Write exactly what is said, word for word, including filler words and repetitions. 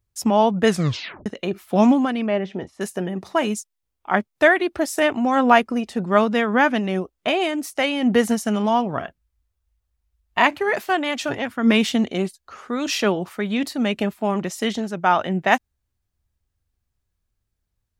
small business with a formal money management system in place are thirty percent more likely to grow their revenue and stay in business in the long run. Accurate financial information is crucial for you to make informed decisions about investing.